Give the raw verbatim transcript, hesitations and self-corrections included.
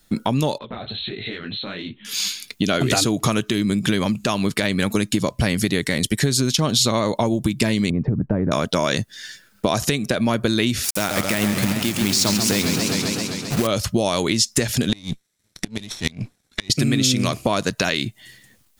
I'm not about to sit here and say, you know, it's all kind of doom and gloom. I'm done with gaming. I'm going to give up playing video games, because the chances are I will be gaming until the day that I die. But I think that my belief that a game can give me something worthwhile is definitely diminishing. It's diminishing mm. like by the day.